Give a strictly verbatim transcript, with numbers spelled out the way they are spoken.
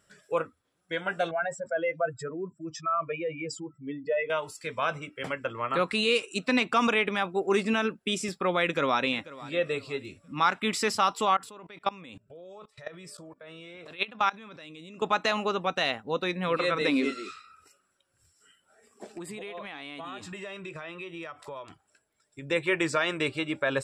और पेमेंट डलवाने से पहले एक बार जरूर पूछना भैया ये सूट मिल जाएगा, उसके बाद ही पेमेंट डलवाना, क्योंकि ये इतने कम रेट में आपको ओरिजिनल पीसेस प्रोवाइड करवा रहे हैं। ये देखिए जी, मार्केट से सात सौ आठ सौ रुपए कम में बहुत हैवी सूट है ये। रेट बाद में बताएंगे, जिनको पता है उनको तो पता है, वो तो इतने ऑर्डर कर देंगे जी। उसी रेट में आए हैं। पांच डिजाइन दिखाएंगे जी आपको हम। देखिए डिजाइन देखिए जी, पहले